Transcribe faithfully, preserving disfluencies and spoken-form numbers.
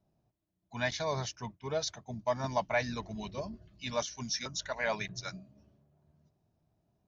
Conèixer les estructures que componen l'aparell locomotor i les funcions que realitzen.